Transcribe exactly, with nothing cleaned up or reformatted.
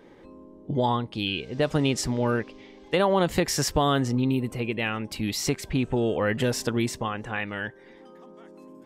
wonky. It definitely needs some work. They don't want to fix the spawns, and you need to take it down to six people or adjust the respawn timer.